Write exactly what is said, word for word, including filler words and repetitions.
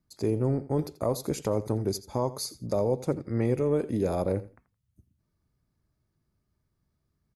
Ausdehnung und Ausgestaltung des Parks dauerten mehrere Jahre.